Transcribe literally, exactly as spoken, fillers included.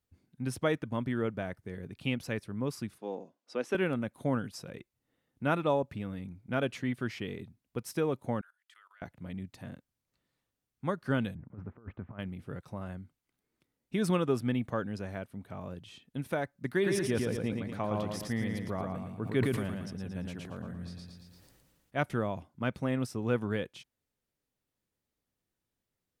And despite the bumpy road back there, the campsites were mostly full, so I set it on a cornered site. Not at all appealing, not a tree for shade, but still a corner to erect my new tent. Mark Grundon was the first to find me for a climb. He was one of those many partners I had from college. In fact, the greatest, greatest gifts I think my college experience brought me were good, good friends and adventure partners. After all, my plan was to live rich